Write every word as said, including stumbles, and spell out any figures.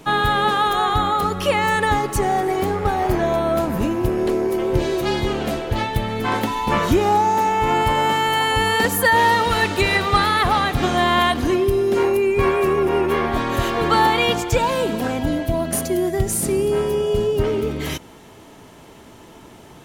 How can I tell him I love him? Yes, I would give my heart gladly, but each day when he walks to the sea,